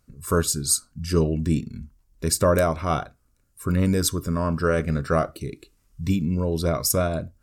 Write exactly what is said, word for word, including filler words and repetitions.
versus Joel Deaton. They start out hot. Fernandez with an arm drag and a drop kick. Deaton rolls outside.